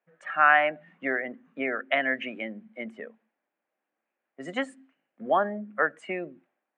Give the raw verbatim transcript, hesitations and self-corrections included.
time your in, your energy in into? Is it just one or two